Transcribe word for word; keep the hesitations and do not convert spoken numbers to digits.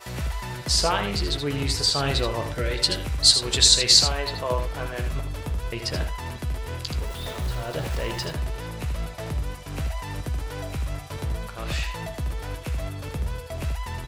Size is we use the size of operator, so we'll just say size of and then data. Oops, harder, data. Gosh.